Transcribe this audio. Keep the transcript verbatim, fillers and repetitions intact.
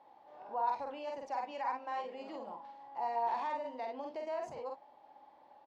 وحرية التعبير عما يريدونه. هذا المنتدى سيوفر